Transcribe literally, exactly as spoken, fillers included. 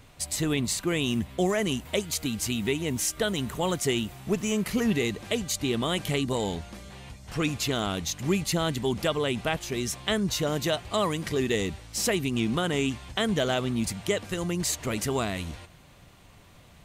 two inch screen or any H D T V in stunning quality with the included H D M I cable. Pre-charged, rechargeable double A batteries and charger are included, saving you money and allowing you to get filming straight away.